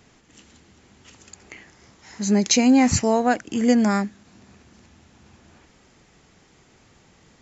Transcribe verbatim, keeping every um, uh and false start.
значение слова илина